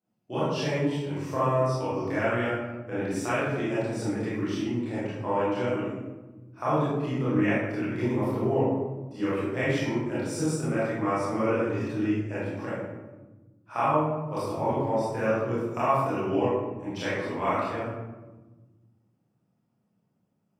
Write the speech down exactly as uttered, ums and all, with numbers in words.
What changed in France or Bulgaria when a decidedly anti-Semitic regime came to power in Germany? How did people react to the beginning of the war, the occupation and the systematic mass murder in Italy and Ukraine? How was the Holocaust dealt with after the war in Czechoslovakia?